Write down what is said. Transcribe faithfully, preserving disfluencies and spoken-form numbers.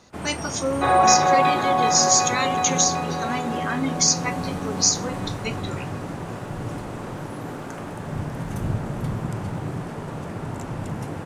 Quickbefore was credited as the strategist behind the unexpectedly swift victory.